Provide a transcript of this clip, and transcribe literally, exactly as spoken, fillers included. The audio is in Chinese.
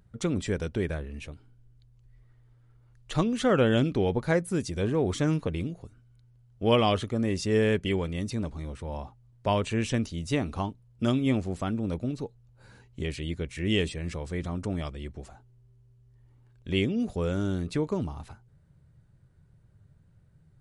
正确的对待人生。成事的人躲不开自己的肉身和灵魂。我老是跟那些比我年轻的朋友说，保持身体健康，能应付繁重的工作，也是一个职业选手非常重要的一部分。灵魂就更麻烦。